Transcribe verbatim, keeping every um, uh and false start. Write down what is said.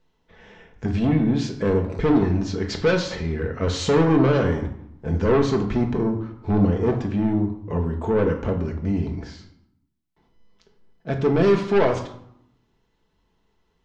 The views and opinions expressed here are solely mine and those of the people whom I interview or record at public meetings. At the May fourth